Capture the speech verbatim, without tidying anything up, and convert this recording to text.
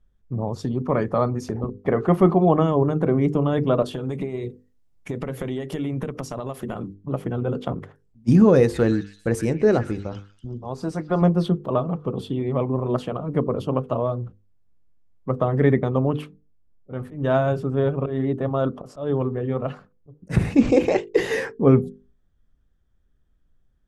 No, sí, por ahí estaban diciendo, creo que fue como una, una entrevista, una declaración de que, que prefería que el Inter pasara a la final, a la final de la Champions. Dijo eso el presidente de la FIFA. No sé exactamente sus palabras, pero sí dijo algo relacionado, que por eso lo estaban, lo estaban criticando mucho. Pero en fin, ya eso es reviví tema del pasado y volví a llorar. Vol-